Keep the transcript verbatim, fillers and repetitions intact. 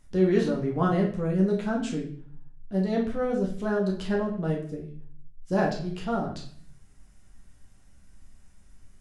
There is only one emperor in the country, and emperor the flounder cannot make thee. That he can't.